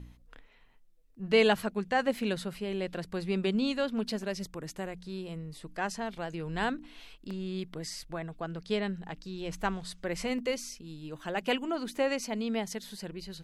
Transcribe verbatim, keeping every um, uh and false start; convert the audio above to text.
de la Facultad de Filosofía y Letras. Pues bienvenidos, muchas gracias por estar aquí en su casa, Radio UNAM, y pues bueno, cuando quieran, aquí estamos presentes y ojalá que alguno de ustedes se anime a hacer su servicio social.